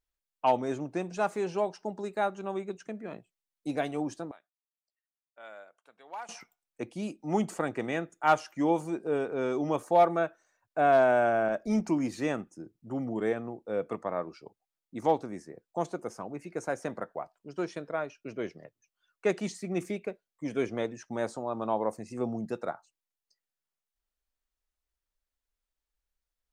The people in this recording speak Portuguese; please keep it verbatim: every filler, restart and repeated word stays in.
Ao mesmo tempo, já fez jogos complicados na Liga dos Campeões. E ganhou-os também. Uh, portanto, eu acho, aqui, muito francamente, acho que houve uh, uh, uma forma uh, inteligente do Moreno uh, preparar o jogo. E volto a dizer, constatação, o Benfica sai sempre a quatro. Os dois centrais, os dois médios. O que é que isto significa? Que os dois médios começam a manobra ofensiva muito atrás.